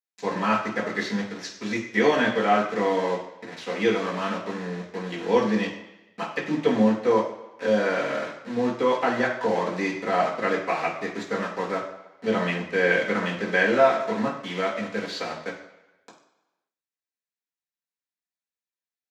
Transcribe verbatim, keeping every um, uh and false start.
informatica perché si mette a disposizione, quell'altro, che ne so, io do una mano con, con gli ordini, ma è tutto molto, eh, molto agli accordi tra, tra le parti, e questa è una cosa veramente, veramente bella, formativa e interessante.